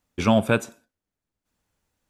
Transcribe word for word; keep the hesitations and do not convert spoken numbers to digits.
gens, en fait